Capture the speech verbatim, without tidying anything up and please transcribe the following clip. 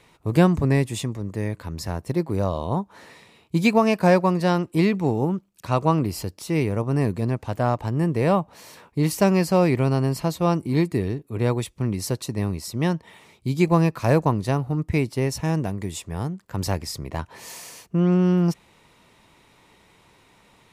의견 보내주신 분들 감사드리고요. 이기광의 가요광장 일부 가광 리서치 여러분의 의견을 받아봤는데요. 일상에서 일어나는 사소한 일들 의뢰하고 싶은 리서치 내용 있으면 이기광의 가요광장 홈페이지에 사연 남겨주시면 감사하겠습니다. 음...